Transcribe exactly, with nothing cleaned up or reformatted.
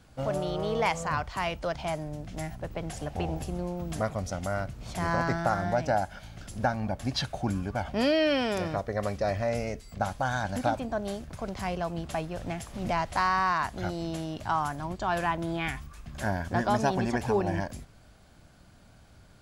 คนนี้นี่แหละสาวไทยตัวแทนนะไปเป็นศิลปินที่นู่นมากความสามารถต้องติดตามว่าจะดังแบบนิชคุณหรือเปล่านะครับเป็นกำลังใจให้ Data นะครับจริงๆตอนนี้คนไทยเรามีไปเยอะนะมี Data มีน้องจอยราเนียแล้วก็มีนิชคุณ